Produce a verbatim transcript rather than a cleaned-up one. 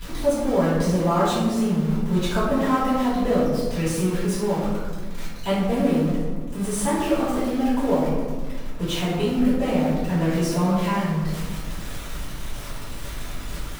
It was born to the large museum which Copenhagen had built to receive his work, and buried in the center of the inner core, which had been prepared under his own hand.